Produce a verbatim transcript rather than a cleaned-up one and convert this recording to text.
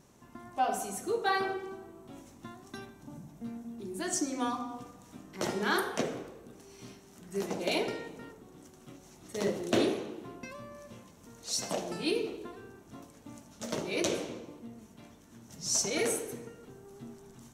Pa vsi skupaj in začnimo. Ena, dve, tri, štiri, pet, šest,